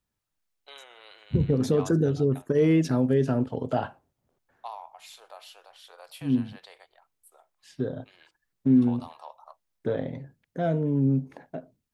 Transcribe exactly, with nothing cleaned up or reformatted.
有时候真的是了解了。非常非常头大。哦，是的，是的，是的，确实嗯，是这个样子。是，嗯，头疼嗯，头疼。对，但。